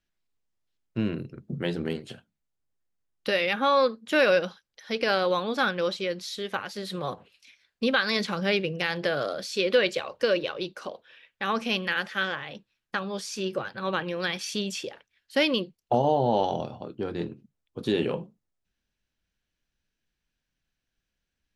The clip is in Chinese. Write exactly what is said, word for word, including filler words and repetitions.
嗯，没什么印象。对，然后就有一个网络上很流行的吃法是什么？你把那个巧克力饼干的斜对角各咬一口，然后可以拿它来当做吸管，然后把牛奶吸起来。所以你哦，有点，我记得有。